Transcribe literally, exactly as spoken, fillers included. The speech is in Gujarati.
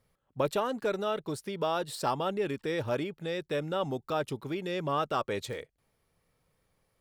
બચાન કરનાર કુસ્તીબાજ સામાન્ય રીતે હરીફને તેમના મુક્કા ચૂકવીને મ્હાત આપે છે.